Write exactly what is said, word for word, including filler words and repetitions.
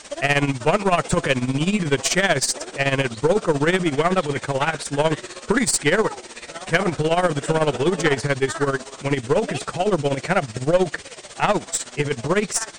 and Buntrock took a knee to the chest, and it broke a rib. He wound up with a collapsed lung. Pretty scary. Kevin Pillar of the Toronto Blue Jays had this where when he broke his collarbone, it kind of broke out. If it breaks